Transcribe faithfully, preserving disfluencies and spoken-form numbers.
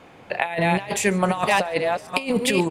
and nitrogen monoxide into